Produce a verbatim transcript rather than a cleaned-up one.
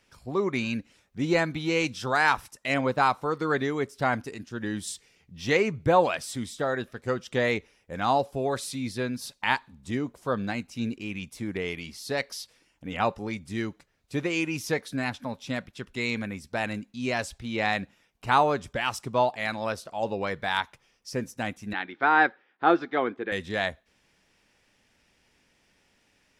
including the N B A draft. And without further ado, it's time to introduce Jay Bilas, who started for Coach K in all four seasons at Duke from nineteen eighty-two to eighty-six. And he helped lead Duke to the eighty-six national championship game. And he's been an E S P N college basketball analyst all the way back since nineteen ninety-five. How's it going today, Jay?